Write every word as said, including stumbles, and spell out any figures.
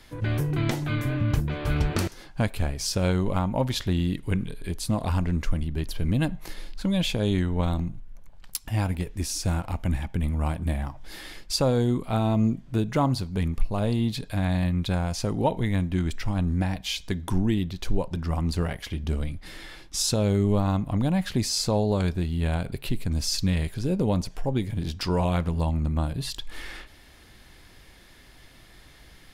Okay, so um, obviously when it's not one hundred twenty beats per minute, so I'm going to show you um, how to get this uh, up and happening right now. So um, the drums have been played, and uh, so what we're going to do is try and match the grid to what the drums are actually doing. So um, I'm going to actually solo the, uh, the kick and the snare, because they're the ones that are probably going to just drive along the most.